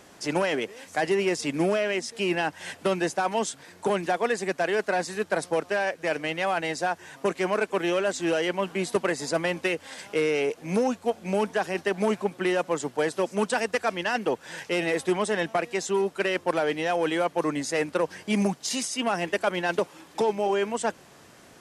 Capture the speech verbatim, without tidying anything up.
diecinueve, calle diecinueve, esquina, donde estamos con, ya con el secretario de Tránsito y Transporte de Armenia, Vanessa, porque hemos recorrido la ciudad y hemos visto precisamente eh, muy, mucha gente muy cumplida, por supuesto, mucha gente caminando. En, estuvimos en el Parque Sucre, por la Avenida Bolívar, por Unicentro, y muchísima gente caminando, como vemos aquí